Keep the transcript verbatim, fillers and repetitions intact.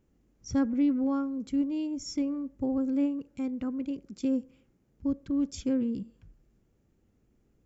Sabri Buang, Junie Sng Poh Leng and Dominic J Puthucheary.